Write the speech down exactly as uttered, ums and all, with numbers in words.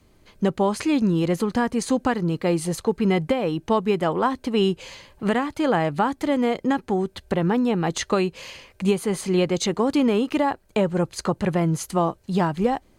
No posljednji rezultati suparnika iz skupine D i pobjeda u Latviji vratila je vatrene na put prema Njemačkoj, gdje se sljedeće godine igra Europsko prvenstvo, javlja